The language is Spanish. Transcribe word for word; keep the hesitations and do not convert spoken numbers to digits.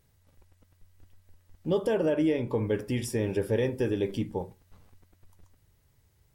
No tardaría en convertirse en referente del equipo.